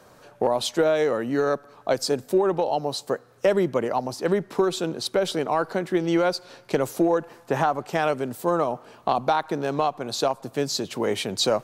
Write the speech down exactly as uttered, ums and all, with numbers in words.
or Australia or Europe. It's affordable almost for everybody. Almost every person, especially in our country in the U S, can afford to have a can of Inferno uh, backing them up in a self-defense situation. So